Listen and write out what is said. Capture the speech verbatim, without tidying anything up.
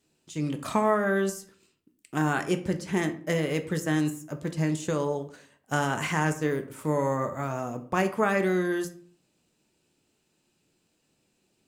the cars. Uh, it, poten- it presents a potential uh, hazard for uh, bike riders.